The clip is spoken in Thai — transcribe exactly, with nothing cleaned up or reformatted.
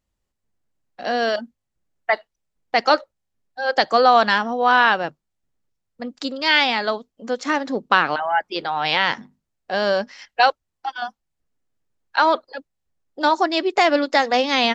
เออแต่แต่ก็เออแต่ก็รอนะเพราะว่าแบบมันกินง่ายอ่ะเรารสชาติมันถูกปากเราอ่ะตีน้อยอ่ะเออแล้วเออเอาแล้วน้องคนนี้พี่แต่ไปรู้จักได้ไง